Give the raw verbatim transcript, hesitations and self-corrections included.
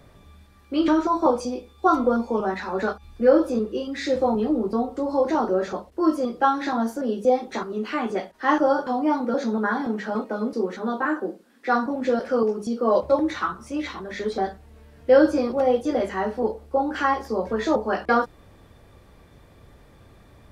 明成宗后期，宦官祸乱朝政，刘瑾因侍奉明武宗朱厚照得宠，不仅当上了司礼监掌印太监，还和同样得宠的马永成等组成了八股，掌控着特务机构东厂、西厂的实权。刘瑾为积累财富，公开索贿受贿，